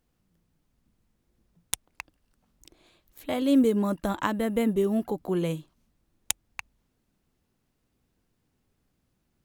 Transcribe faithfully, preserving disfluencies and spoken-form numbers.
Fleling be moto abebe be un kokole.